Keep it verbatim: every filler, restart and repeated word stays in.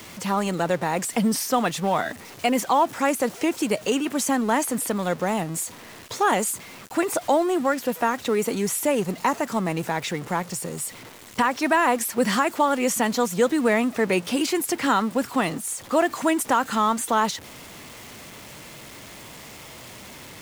Italian leather bags, and so much more. And is all priced at fifty to eighty percent less than similar brands. Plus, Quince only works with factories that use safe and ethical manufacturing practices. Pack your bags with high-quality essentials you'll be wearing for vacations to come with Quince. Go to quince dot com slash